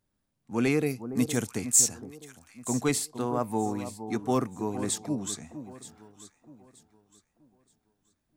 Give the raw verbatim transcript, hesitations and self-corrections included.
Volere né certezza. Con questo a voi io porgo le scuse.